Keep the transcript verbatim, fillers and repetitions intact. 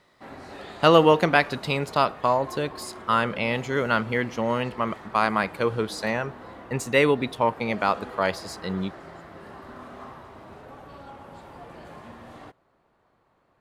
Hello, welcome back to Teens Talk Politics. I'm Andrew, and I'm here joined by, by my co-host Sam, and today we'll be talking about the crisis in Ukraine.